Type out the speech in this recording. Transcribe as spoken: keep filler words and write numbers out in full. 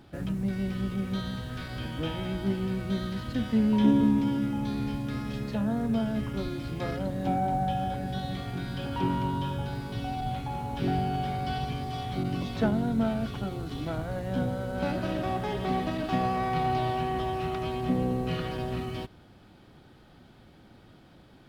And me, the way we used to be. Each time I close my eyes, each time I close my eyes.